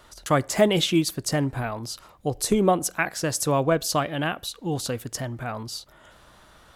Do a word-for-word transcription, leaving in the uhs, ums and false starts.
Try ten issues for ten pounds, or two months access to our website and apps also for ten pounds.